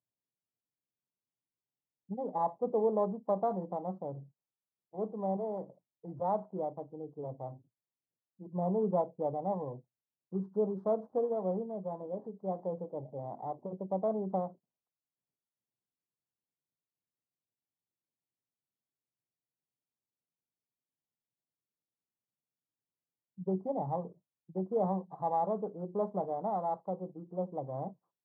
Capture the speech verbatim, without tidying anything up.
नहीं, आपको तो वो लॉजिक पता नहीं था ना सर। वो तो मैंने इजाद किया था कि नहीं किया था। मैंने इजाद किया था ना वो। जिसको रिसर्च करेगा वही ना जानेगा कि क्या कैसे करते हैं, आपको तो पता नहीं था। देखिए ना हम देखिए हम हमारा जो ए प्लस लगा है ना और आपका जो बी प्लस लगा है,